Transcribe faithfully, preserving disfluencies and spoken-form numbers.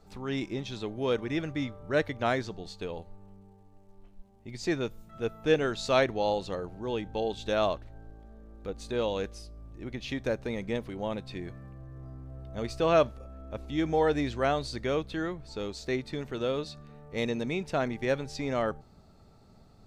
three inches of wood would even be recognizable still. You can see the the thinner side walls are really bulged out, but still, it's we could shoot that thing again if we wanted to. Now we still have a few more of these rounds to go through, so stay tuned for those. And in the meantime, if you haven't seen our